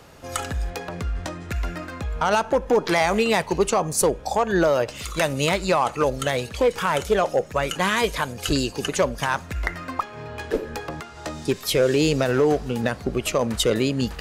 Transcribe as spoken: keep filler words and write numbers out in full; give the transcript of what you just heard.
เอาละปุดๆแล้วนี่ไงคุณผู้ชมสุกข้นเลยอย่างนี้หยอดลงในถ้วยพายที่เราอบไว้ได้ทันทีคุณผู้ชมครับจิบเชอร์รี่มาลูกหนึ่งนะคุณผู้ชมเชอร์รี่มี